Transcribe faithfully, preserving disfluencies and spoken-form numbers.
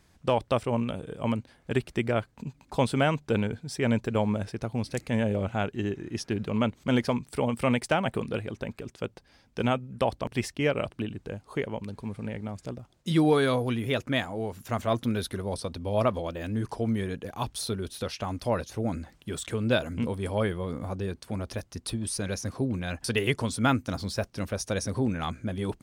data från ja, men, riktiga konsumenter. Nu ser ni inte de citationstecken jag gör här i, i studion, men, men liksom från, från externa kunder helt enkelt. För att den här datan riskerar att bli lite skev om den kommer från egna anställda. Jo, jag håller ju helt med, och framförallt om det skulle vara så att det bara var det. Nu kommer ju det absolut största antalet från just kunder, mm. och vi har ju, hade ju tvåhundratrettio tusen recensioner. Så det är ju konsumenterna som sätter de flesta recensionerna, men vi upp,